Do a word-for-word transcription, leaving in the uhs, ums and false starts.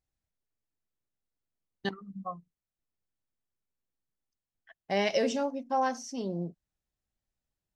Não. É, eu já ouvi falar assim.